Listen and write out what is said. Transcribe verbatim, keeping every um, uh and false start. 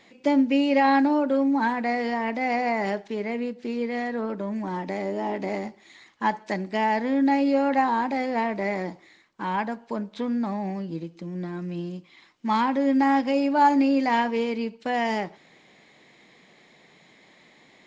தம்பீரானோடும் ஆட ஆட பிறவி பிறரோடும் ஆட ஆட அத்தன் கருணையோட ஆட ஆட ஆட பொன் சுண்ணோம் இடித்தும் நாமே மாடு நகை வாழ் நீலாவேரிப்ப